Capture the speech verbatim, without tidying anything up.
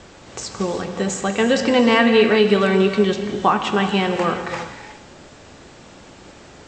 scroll like this. Like I'm just gonna navigate regular and you can just watch my hand work.